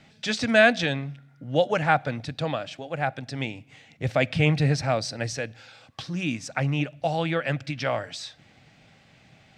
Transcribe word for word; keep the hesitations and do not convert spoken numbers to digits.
Just imagine what would happen to Tomasz, what would happen to me if I came to his house and I said, please, I need all your empty jars.